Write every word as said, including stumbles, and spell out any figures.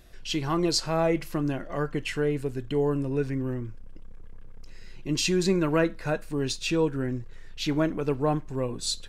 She hung as hide from the architrave of the door in the living room. In choosing the right cut for his children, she went with a rump roast,